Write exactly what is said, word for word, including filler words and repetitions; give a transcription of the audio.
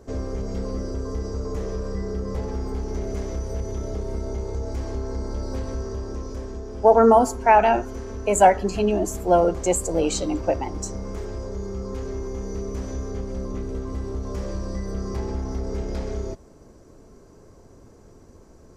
What we're most proud of is our continuous flow distillation equipment.